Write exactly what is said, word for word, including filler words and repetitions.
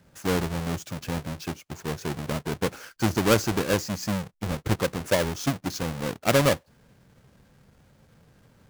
Florida won those two championships before Saban got there. But does the rest of the S E C, you know, pick up and follow suit the same way? I don't know.